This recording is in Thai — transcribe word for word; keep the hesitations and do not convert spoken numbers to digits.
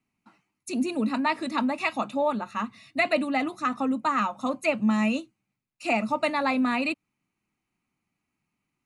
สิ่งที่หนูทำได้คือทำได้แค่ขอโทษเหรอคะ? ได้ไปดูแลลูกค้าเขาหรือเปล่า? เขาเจ็บไหม? แขนเขาเป็นอะไรไหม? ได้